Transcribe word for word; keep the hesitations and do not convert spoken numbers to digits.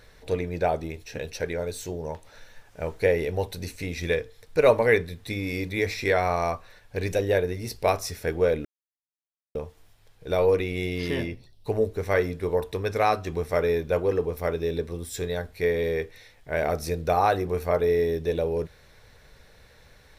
molto limitati, cioè non ci arriva nessuno, eh, ok? È molto difficile, però magari ti, ti riesci a ritagliare degli spazi e fai quello. Lavori, Sì. comunque fai i tuoi cortometraggi, puoi fare da quello, puoi fare delle produzioni anche eh, aziendali, puoi fare dei lavori